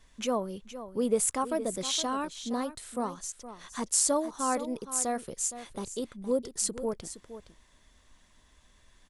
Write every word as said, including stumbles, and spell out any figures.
Joey, we discovered that the sharp night frost had so hardened its surface that it would support it.